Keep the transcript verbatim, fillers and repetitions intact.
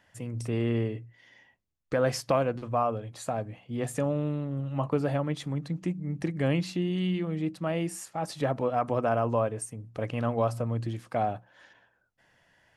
Assim, ter pela história do Valorant, sabe? Ia ser um- uma coisa realmente muito intri- intrigante e um jeito mais fácil de abo- abordar a lore, assim, pra quem não gosta muito de ficar